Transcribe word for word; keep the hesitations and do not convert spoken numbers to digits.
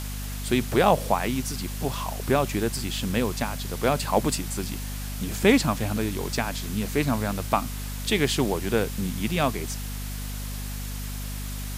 所以不要怀疑自己不好，不要觉得自己是没有价值的，不要瞧不起自己，你非常非常的有价值，你也非常非常的棒，这个是我觉得你一定要给自己